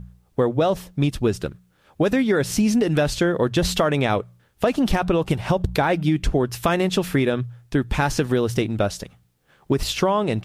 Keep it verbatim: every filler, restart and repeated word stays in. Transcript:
where wealth meets wisdom. Whether you're a seasoned investor or just starting out, Viking Capital can help guide you towards financial freedom through passive real estate investing. With strong and